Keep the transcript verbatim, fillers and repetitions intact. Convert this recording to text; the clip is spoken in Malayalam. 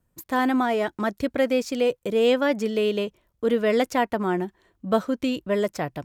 സ്ഥാനമായ മധ്യപ്രദേശിലെ രേവ ജില്ലയിലെ ഒരു വെള്ളച്ചാട്ടമാണ് ബഹുതി വെള്ളച്ചാട്ടം.